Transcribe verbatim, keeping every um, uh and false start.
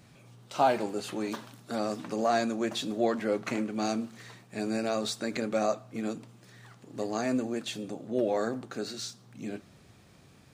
title this week. Uh, The Lion, the Witch, and the Wardrobe came to mind. And then I was thinking about, you know, The Lion, the Witch, and the War, because it's, you know,